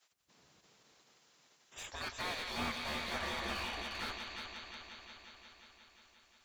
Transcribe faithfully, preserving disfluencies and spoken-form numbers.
Смотреть лучшие герои.